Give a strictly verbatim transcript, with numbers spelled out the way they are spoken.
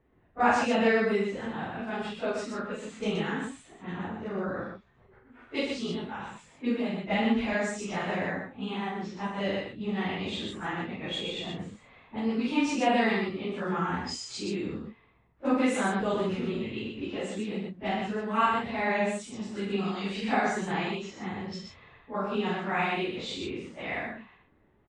brought together with uh, a bunch of folks who work with Sustain Us. Uh, there were fifteen of us who had been in Paris together and at the United Nations climate negotiations. And we came together in, in Vermont to focus on building community because we had been through a lot in Paris, you know, sleeping only a few hours a night and working on a variety of issues there.